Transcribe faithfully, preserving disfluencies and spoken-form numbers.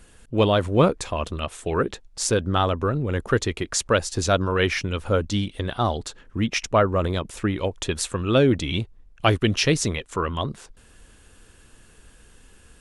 "Well, I've worked hard enough for it," said Malibran when a critic expressed his admiration of her D in alt, reached by running up three octaves from low D. "I've been chasing it for a month."